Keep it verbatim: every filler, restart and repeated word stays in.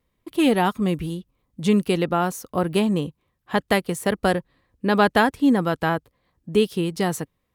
کہ عراق میں بھی جن کے لباس اور گہنے حتیٰ کہ سر پر نباتات ہی نباتات دیکھے جا سکتے